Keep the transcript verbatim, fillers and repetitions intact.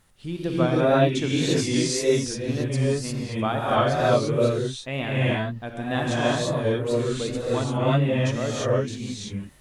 He divided righteous gifts into five thousand brothers, and at the national assembly placed one man in charge of each.